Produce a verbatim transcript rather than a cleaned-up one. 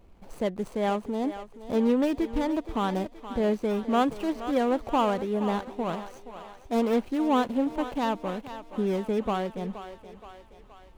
said the salesman, "and you may depend upon it, there's a monstrous deal of quality in that horse, and if you want him for cab work, he is a bargain."